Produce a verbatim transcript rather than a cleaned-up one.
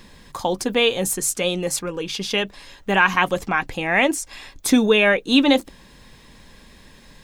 cultivate and sustain this relationship that I have with my parents, to where even if